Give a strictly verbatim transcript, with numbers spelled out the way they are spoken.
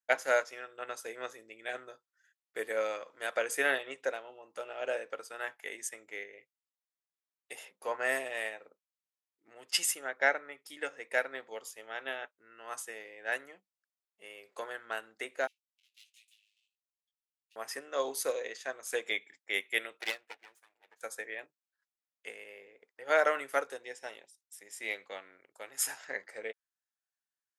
Casa, si no, no nos seguimos indignando. Pero me aparecieron en Instagram un montón ahora de personas que dicen que eh, comer muchísima carne, kilos de carne por semana no hace daño. Eh, comen manteca, como haciendo uso de ella, no sé qué, qué, qué nutrientes piensan que les hace bien. Eh, les va a agarrar un infarto en diez años si siguen con, con esa creencia.